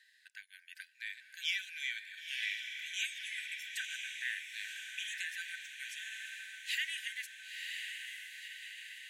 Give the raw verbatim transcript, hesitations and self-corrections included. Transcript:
합니다. 네. 그 이혜원 의원이요. 예. 이혜원 의원이 문자를 했는데 미니 대사관 쪽에서 해리 해리